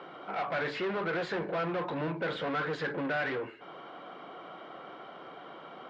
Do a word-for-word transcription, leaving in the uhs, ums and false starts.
apareciendo de vez en cuando como un personaje secundario.